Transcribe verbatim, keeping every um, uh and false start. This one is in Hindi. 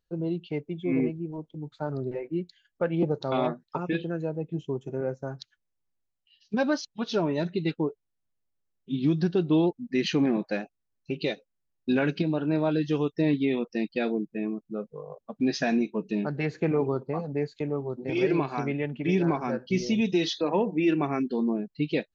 तो मेरी खेती जो हम्म। रहेगी वो तो नुकसान हो जाएगी। पर ये बताओ, हाँ आप तो आप फिर इतना ज्यादा क्यों सोच रहे हो ऐसा? मैं बस पूछ रहा हूँ यार कि देखो, युद्ध तो दो देशों में होता है, ठीक है। लड़के मरने वाले जो होते हैं ये होते हैं, क्या बोलते हैं, मतलब अ, अपने सैनिक होते हैं। हाँ, देश के लोग होते हैं, देश के लोग होते हैं वीर भाई, महान, सिविलियन की भी वीर जान महान जाती है। किसी भी देश का हो, वीर महान दोनों है, ठीक है।